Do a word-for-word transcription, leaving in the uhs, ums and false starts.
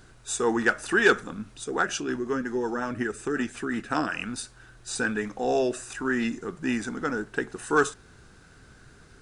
So we got three of them. So actually we're going to go around here thirty-three times, sending all three of these. And we're going to take the first